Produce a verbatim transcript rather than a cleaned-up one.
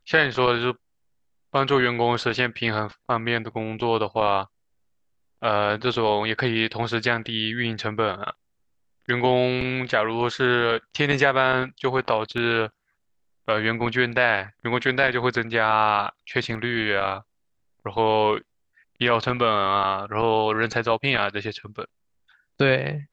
像你说的，就是帮助员工实现平衡方面的工作的话，呃，这种也可以同时降低运营成本啊。员工假如是天天加班，就会导致呃员工倦怠，员工倦怠就会增加缺勤率啊，然后医疗成本啊，然后人才招聘啊这些成本。对，